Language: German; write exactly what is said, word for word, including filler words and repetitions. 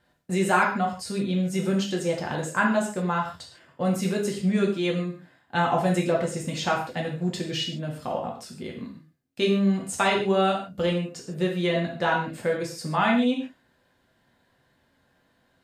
Sie sagt noch zu ihm, sie wünschte, sie hätte alles anders gemacht und sie wird sich Mühe geben, äh, auch wenn sie glaubt, dass sie es nicht schafft, eine gute geschiedene Frau abzugeben. Gegen zwei Uhr bringt Vivian dann Fergus zu Marnie.